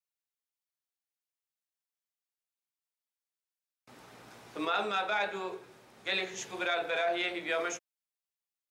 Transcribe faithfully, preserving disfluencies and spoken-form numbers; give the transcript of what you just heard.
ثم أما بعد قال لي خشكو برال براهيه بيامش